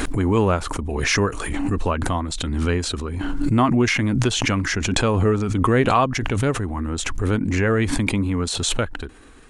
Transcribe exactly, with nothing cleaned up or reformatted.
"We will ask the boy shortly," replied Coniston evasively, not wishing at this juncture to tell her that the great object of everyone was to prevent Jerry thinking he was suspected.